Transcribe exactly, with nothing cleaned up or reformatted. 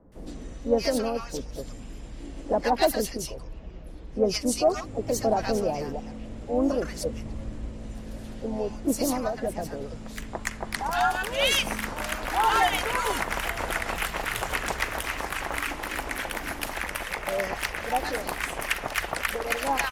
Y eso no es justo. La plaza es el chico. Y el chico es el corazón de Águila. Un respeto. Y muchísimas gracias a todos. Eh, gracias. De verdad.